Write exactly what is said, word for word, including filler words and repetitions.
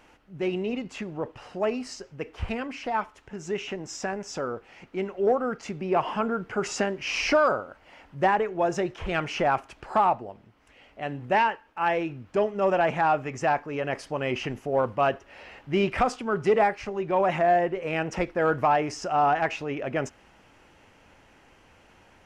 they needed to replace the camshaft position sensor in order to be one hundred percent sure that it was a camshaft problem. And that I don't know that I have exactly an explanation for, but the customer did actually go ahead and take their advice, uh, actually against